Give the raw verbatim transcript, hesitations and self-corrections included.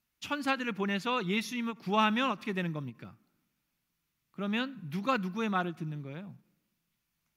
천사들을 보내서 예수님을 구하면 어떻게 되는 겁니까? 그러면 누가 누구의 말을 듣는 거예요?